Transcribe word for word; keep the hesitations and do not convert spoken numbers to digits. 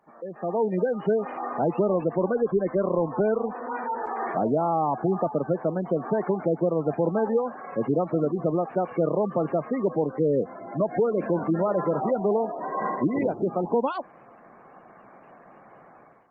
estadounidense. Hay cuerdas de por medio, tiene que romper. Allá apunta perfectamente el second, que hay cuerdas de por medio. El tirante le dice a Black Cat que rompa el castigo porque no puede continuar ejerciéndolo. Y aquí está el codazo.